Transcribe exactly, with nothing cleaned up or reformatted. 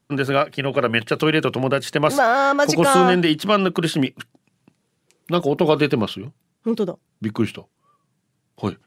ですが、昨日からめっちゃトイレと友達してます、まあ、マジか。ここ数年で一番の苦しみ。なんか音が出てますよ。本当だ。びっくりした。はい。